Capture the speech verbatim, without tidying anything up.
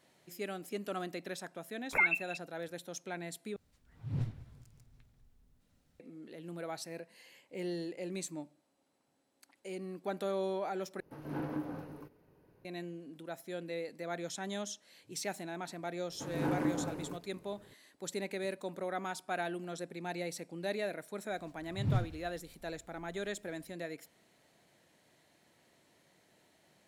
Hicieron ciento noventa y tres actuaciones financiadas a través de estos planes P I V A. El número va a ser el, el mismo. En cuanto a los proyectos, tienen duración de, de varios años y se hacen además en varios eh, barrios al mismo tiempo, pues tiene que ver con programas para alumnos de primaria y secundaria, de refuerzo, de acompañamiento, habilidades digitales para mayores, prevención de adicción.